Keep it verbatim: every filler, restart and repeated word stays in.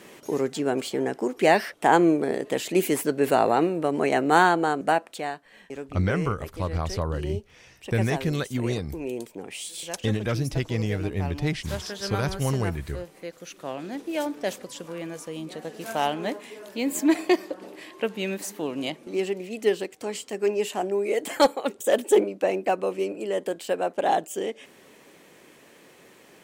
Urodziłam się na Kurpiach. Tam te szlify zdobywałam, bo moja mama, babcia robiły a member of Clubhouse already, then they can let you in. And it doesn't take any of their invitations. So that's one way to do it. W wieku szkolnym i on też potrzebuje na zajęcia takiej palmy, więc my robimy wspólnie. Jeżeli widzę, że ktoś tego nie szanuje, to serce mi pęka, bo wiem, ile to trzeba pracy.